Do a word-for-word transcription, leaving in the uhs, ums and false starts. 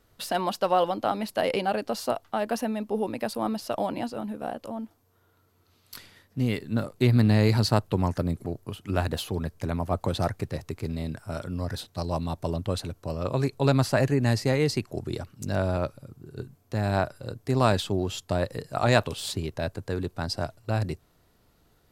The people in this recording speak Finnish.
semmoista valvontaa, mistä Inari tuossa aikaisemmin puhui, mikä Suomessa on, ja se on hyvä, että on. Niin, no ihminen ei ihan sattumalta niin kuin lähde suunnittelemaan, vaikka olisi arkkitehtikin, niin äh, nuorisotaloa maapallon toiselle puolelle. Oli olemassa erinäisiä esikuvia. Äh, Tämä tilaisuus tai ajatus siitä, että te ylipäänsä lähditte